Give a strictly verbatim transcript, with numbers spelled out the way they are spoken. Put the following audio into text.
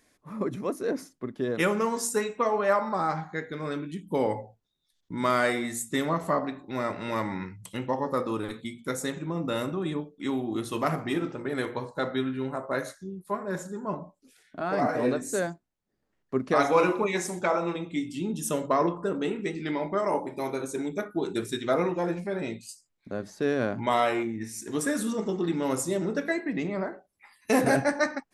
O de vocês, porque Eu não sei qual é a marca, que eu não lembro de qual, mas tem uma fábrica, uma, uma, uma empacotadora aqui que está sempre mandando, e eu, eu, eu sou barbeiro também, né? Eu corto o cabelo de um rapaz que fornece limão. ah, Lá então deve eles. ser. Porque Agora assim, eu conheço um cara no LinkedIn de São Paulo que também vende limão para Europa, então deve ser muita coisa, deve ser de vários lugares diferentes. deve ser. Mas vocês usam tanto limão assim? É muita caipirinha, né?